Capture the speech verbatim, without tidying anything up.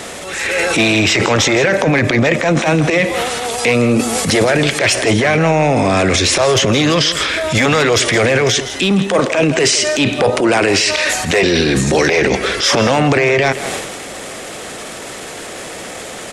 Y se considera como el primer cantante en llevar el castellano a los Estados Unidos y uno de los pioneros importantes y populares del bolero. Su nombre era